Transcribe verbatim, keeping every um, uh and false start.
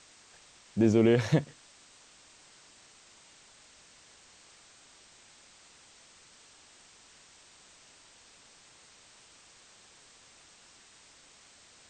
Désolé.